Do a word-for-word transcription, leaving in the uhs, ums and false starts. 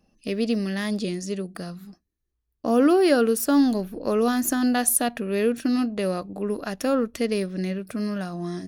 ebiri mu langi enzirugavu. Oluuyi olusongovu olwa nsonda ssatu lwe lutunudde waggulu ate olutereevu ne lutunula wansi.